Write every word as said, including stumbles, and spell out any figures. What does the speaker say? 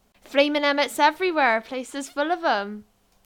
Flaming emmets everywhere, places full of them.